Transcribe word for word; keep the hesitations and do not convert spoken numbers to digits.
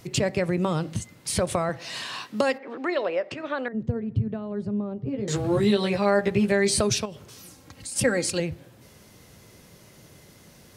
check every month so far. But really, at two hundred thirty-two dollars a month, it is really hard to be very social. Seriously.